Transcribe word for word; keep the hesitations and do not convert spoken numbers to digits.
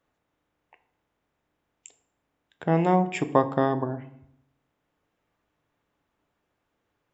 канал чупакабра